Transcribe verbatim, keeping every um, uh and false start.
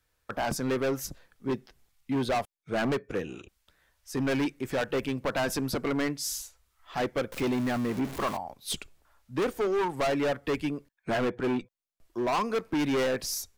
potassium levels with use of Ramipril. Similarly, if you are taking potassium supplements, hyperkalemia may be pronounced. Therefore, while you are taking Ramipril longer periods,